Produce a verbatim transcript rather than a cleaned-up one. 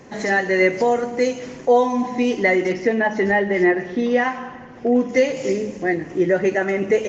Nacional de Deporte, ONFI, la Dirección Nacional de Energía, U T E y, bueno, y lógicamente